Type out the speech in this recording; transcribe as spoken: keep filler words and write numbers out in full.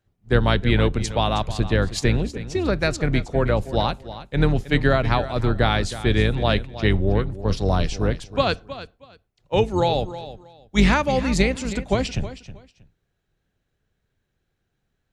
there might be an open spot opposite Derek Stingley. It seems like that's going to be Cordell Flott. And then we'll figure out how other guys fit in, like Jay Ward, of course, Elias Ricks. But overall, we have all these answers to question.